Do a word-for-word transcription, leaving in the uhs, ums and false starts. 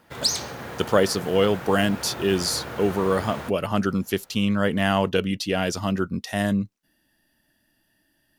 The price of oil, Brent, is over, what, one hundred fifteen right now. W T I is one hundred ten.